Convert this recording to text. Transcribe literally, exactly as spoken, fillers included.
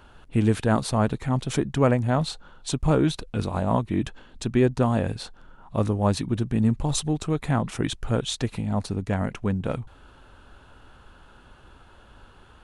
He lived outside a counterfeit dwelling house, supposed, as I argued, to be a dyer's, otherwise it would have been impossible to account for his perch sticking out of the garret window.